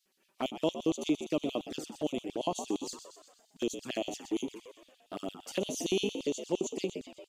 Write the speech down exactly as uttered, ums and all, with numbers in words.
All right, those teams coming up disappointing losses this past week. Uh, Tennessee is hosting